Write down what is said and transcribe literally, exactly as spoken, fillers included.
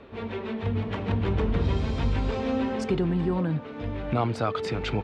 Es geht um Millionen. Namensaktie und Schmuck.